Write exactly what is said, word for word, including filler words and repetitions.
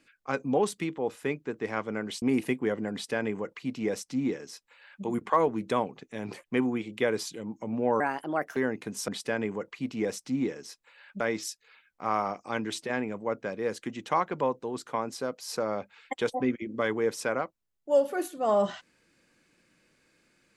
Uh, most people think that they have an understanding, me think we have an understanding of what P T S D is, but we probably don't. And maybe we could get a, a more, uh, a more clear and concise understanding of what P T S D is. Nice uh, understanding of what that is. Could you talk about those concepts uh, just maybe by way of setup? Well, first of all,